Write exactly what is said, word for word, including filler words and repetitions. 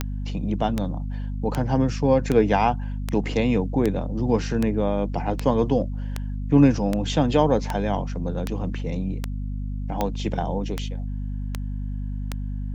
挺一般的呢。我看他们说这个牙有便宜有贵的，如果是那个把它钻个洞，用那种橡胶的材料什么的就很便宜，然后几百欧就行。